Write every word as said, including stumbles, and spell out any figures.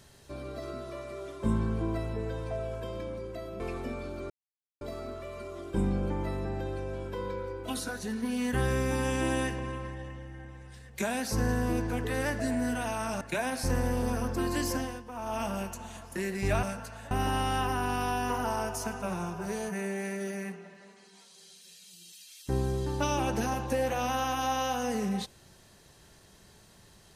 सजनी रे कैसे कटे दिन रात, कैसे हो तुझसे बात, तेरी याद सतावे रे। आधा तेरा